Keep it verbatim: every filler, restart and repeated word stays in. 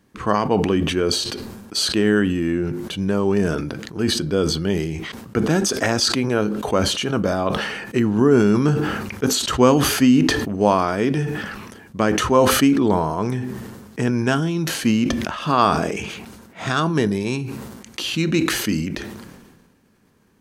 probably just scare you to no end. At least it does me. But that's asking a question about a room that's twelve feet wide by twelve feet long and nine feet high. How many cubic feet